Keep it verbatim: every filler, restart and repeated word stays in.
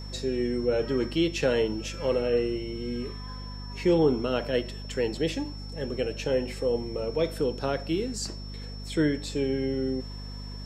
To uh, do a gear change on a Hewland Mark eight transmission, and we're going to change from uh, Wakefield Park gears through to